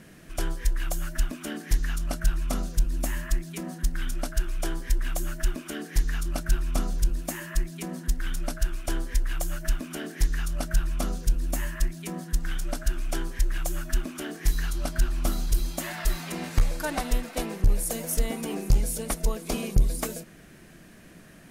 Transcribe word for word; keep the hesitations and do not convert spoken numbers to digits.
Kanalente ngusexeni ngisesportini